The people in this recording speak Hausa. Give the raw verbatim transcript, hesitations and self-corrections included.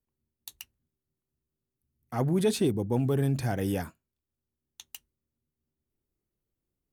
Abuja ce babban birnin tarayya.